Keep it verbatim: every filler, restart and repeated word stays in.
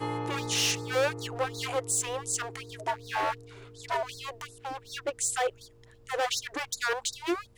Are you sure you want to have seen something of the weird, you weird the feeling of excitement that I should return to you?